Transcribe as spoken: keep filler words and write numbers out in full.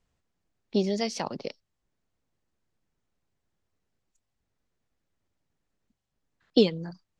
鼻子再小一点，眼呢？